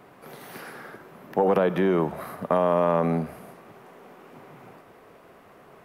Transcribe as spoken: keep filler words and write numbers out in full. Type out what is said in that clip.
What would I do? Um,